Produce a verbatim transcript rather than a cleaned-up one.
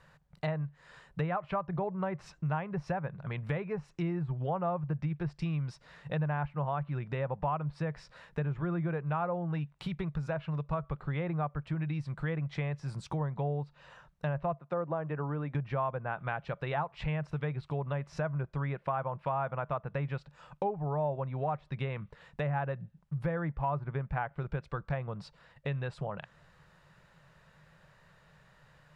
And they outshot the Golden Knights nine to seven. I mean, Vegas is one of the deepest teams in the National Hockey League. They have a bottom six that is really good at not only keeping possession of the puck, but creating opportunities and creating chances and scoring goals. And I thought the third line did a really good job in that matchup. They outchanced the Vegas Golden Knights seven to three at five on five, and I thought that they just, overall, when you watch the game, they had a very positive impact for the Pittsburgh Penguins in this one.